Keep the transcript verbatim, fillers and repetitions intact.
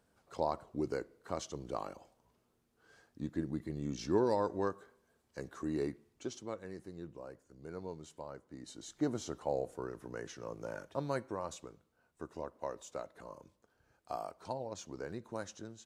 clock with a custom dial. You can, we can use your artwork and create just about anything you'd like. The minimum is five pieces. Give us a call for information on that. I'm Mike Brossman for Clark Parts dot com. Uh, call us with any questions.